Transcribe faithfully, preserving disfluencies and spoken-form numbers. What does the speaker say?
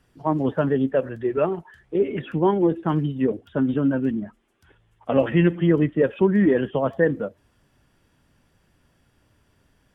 prendre sans véritable débat et, et souvent sans vision, sans vision d'avenir. Alors j'ai une priorité absolue et elle sera simple.